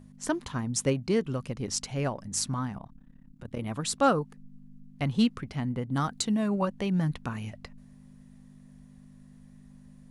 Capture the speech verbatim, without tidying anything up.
Sometimes they did look at his tail and smile, but they never spoke, and he pretended not to know what they meant by it.